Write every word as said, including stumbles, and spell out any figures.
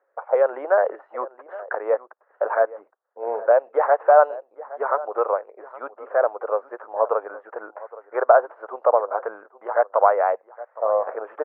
احيانا لينا الزيوت، السكريات، الحاجات دي فاهم، دي حاجات فعلا دي حاجات مضره يعني. الزيوت دي فعلا مضره، الزيت المهدرج، الزيوت ال... غير بقى زيت الزيتون طبعا والحاجات ال... دي حاجات طبيعيه عادي. لكن الزيوت